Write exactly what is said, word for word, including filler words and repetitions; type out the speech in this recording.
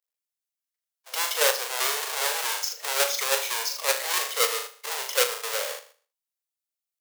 Details of new amendments and restorations are annotated in the table below.